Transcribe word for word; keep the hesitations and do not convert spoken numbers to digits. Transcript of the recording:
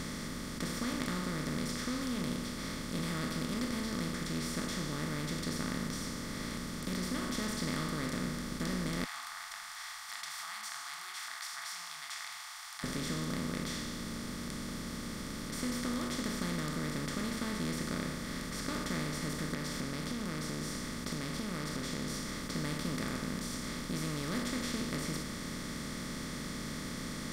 The flame algorithm is truly unique in how it can independently produce such a wide range of designs. It is not just an algorithm, but a meta a visual language. Since the launch of the flame algorithm twenty-five years ago, Scott Draves has progressed from making roses to making rose bushes to making gardens, using the electric sheet as his